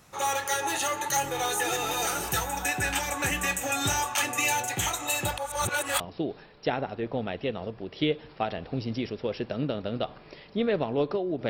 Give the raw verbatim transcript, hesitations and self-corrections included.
网速，加大对购买电脑的补贴，发展通信技术措施等等等等。因为网络购物本